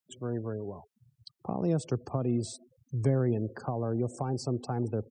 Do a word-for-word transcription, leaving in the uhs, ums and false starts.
very, very well. Polyester putties vary in color. You'll find sometimes they're